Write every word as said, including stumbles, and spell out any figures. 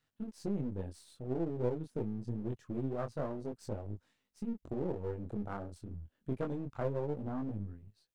And seeing this, all those things in which we ourselves excel seem poor in comparison, becoming pale in our memories.